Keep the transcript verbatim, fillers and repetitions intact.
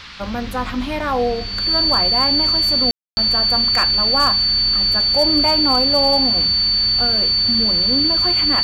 มันจะทำให้เราเคลื่อนไหวได้ไม่ค่อยสะดวกมันจะจำกัดแล้วว่าอาจจะก้มได้น้อยลงเออหมุนไม่ค่อยถนัด